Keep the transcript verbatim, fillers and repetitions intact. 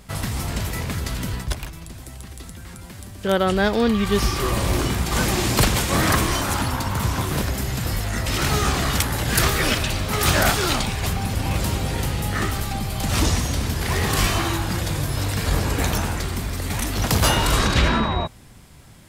God, on that one, you just...